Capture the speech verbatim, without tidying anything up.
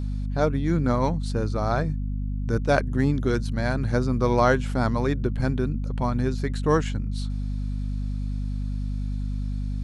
"How do you know," says I, "that that green goods man hasn't a large family dependent upon his extortions?"